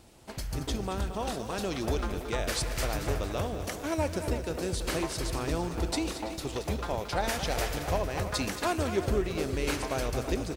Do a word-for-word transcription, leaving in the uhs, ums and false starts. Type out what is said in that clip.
Into my home. I know you wouldn't have guessed, but I live alone. I like to think of this place as my own petite, 'cause what you call trash, I like to call antique. I know you're pretty amazed by all the things that